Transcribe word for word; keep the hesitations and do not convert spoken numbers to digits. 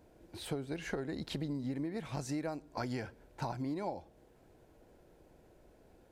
Sözleri şöyle: iki bin yirmi bir Haziran ayı tahmini o.